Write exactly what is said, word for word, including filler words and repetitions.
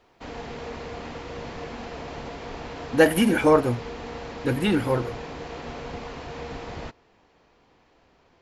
ده جديد الحوار ده. ده جديد الحوار ده.